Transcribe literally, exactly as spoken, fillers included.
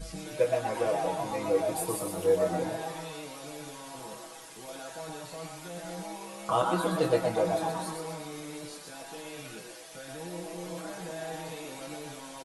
करने में मजा आता है कि नहीं भाई कुछ तो समझ रहे हैं। आप ही सुनते थे क्या?